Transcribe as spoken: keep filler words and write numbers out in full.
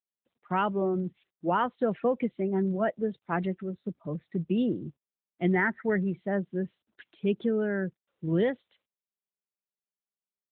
problem while still focusing on what this project was supposed to be. And that's where he says this particular list